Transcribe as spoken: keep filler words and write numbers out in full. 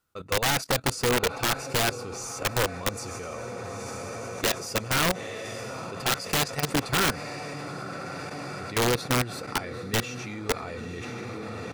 But the last episode of Toxcast was several months ago. Yet somehow, the Toxcast has returned. Dear listeners, I have missed you, I have missed you.